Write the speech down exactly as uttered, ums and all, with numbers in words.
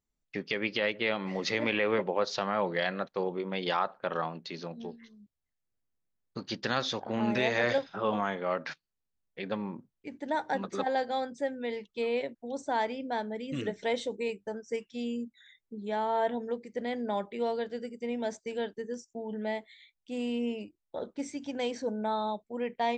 क्योंकि अभी क्या है कि मुझे मिले हुए बहुत समय हो गया है ना, तो अभी मैं याद कर रहा हूँ चीजों को। हम्म। तो कितना सुकून हाँ दे यार है। मतलब ओ माय गॉड, एकदम। इतना अच्छा मतलब लगा उनसे मिलके। वो सारी मेमोरीज हम्म, रिफ्रेश हो गई एकदम से कि यार हम लोग कितने नॉटी हुआ करते थे, कितनी मस्ती करते थे स्कूल में। कि किसी की नहीं सुनना पूरे टाइम,